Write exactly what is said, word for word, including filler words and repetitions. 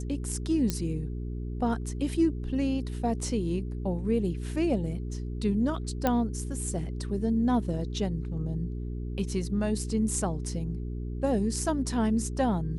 excuse you. But if you plead fatigue or really feel it, do not dance the set with another gentleman. It is most insulting, though sometimes done.